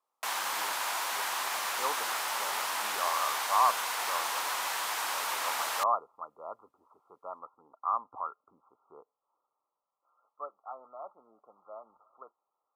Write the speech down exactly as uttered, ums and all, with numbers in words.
killed him and we are Bob. So I was like, oh my god, if my dad's a piece of shit, that must mean I'm part piece of shit. But I imagine you can then flip